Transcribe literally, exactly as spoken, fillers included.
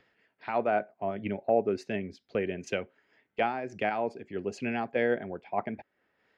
how that, uh, you know, all those things played in. So guys, gals, if you're listening out there and we're talking